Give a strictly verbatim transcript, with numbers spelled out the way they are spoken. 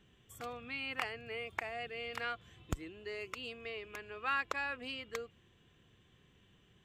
सुमिरन करना जिंदगी में मनवा कभी दुख